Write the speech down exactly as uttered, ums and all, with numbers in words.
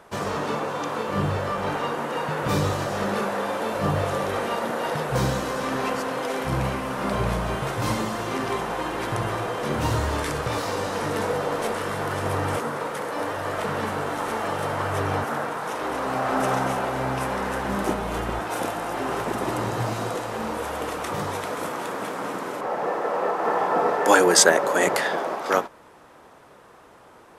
Boy, was that quick.